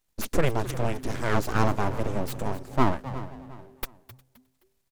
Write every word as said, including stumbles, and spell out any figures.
is pretty much going to house all of our videos going forward.